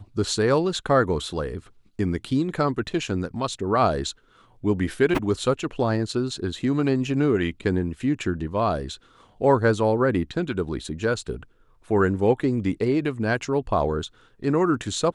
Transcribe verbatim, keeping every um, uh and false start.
the sailless cargo slave, in the keen competition that must arise, will be fitted with such appliances as human ingenuity can in future devise, or has already tentatively suggested, for invoking the aid of natural powers in order to supplement